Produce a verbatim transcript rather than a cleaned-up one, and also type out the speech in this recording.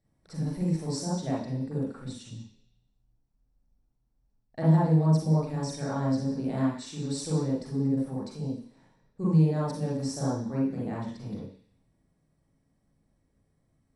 to the faithful subject and good Christian. And having once more cast her eyes over the act, she restored it to Louis the Fourteenth, whom the announcement of the son greatly agitated.